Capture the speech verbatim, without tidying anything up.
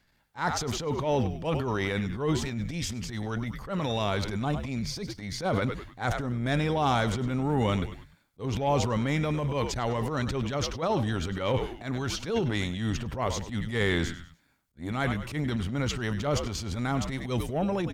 Acts of so-called buggery and gross indecency were decriminalized in nineteen sixty-seven after many lives have been ruined. Those laws remained on the books, however, until just twelve years ago, and were still being used to prosecute gays. The United Kingdom's Ministry of Justice has announced it will formally